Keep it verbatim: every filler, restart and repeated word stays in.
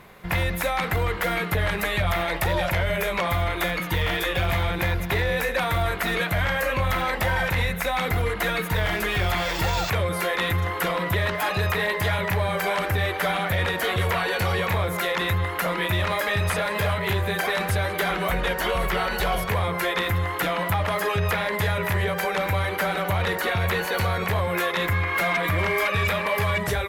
It's all good, girl, turn me on till you early morn. Let's get it on, let's get it on till you early morn, girl. It's all good, just turn me on. Girl, don't sweat it, don't get agitated, girl, go and rotate. Cause anything you want, you know you must get it. Come in here, my mention, don't ease the tension, girl, run the program, just go and fit it. Yo, have a good time, girl, free up on your mind, cause nobody care, this a man won't let it. Cause you are the number one, girl.